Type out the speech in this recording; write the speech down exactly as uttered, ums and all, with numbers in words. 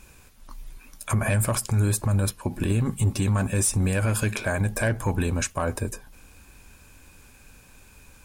Am einfachsten löst man das Problem, indem man es in mehrere kleine Teilprobleme spaltet.